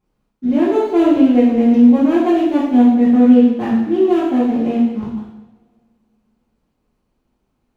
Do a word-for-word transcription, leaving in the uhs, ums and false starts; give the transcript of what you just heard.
Yo no soy líder de ninguna organización terrorista ni nada de eso.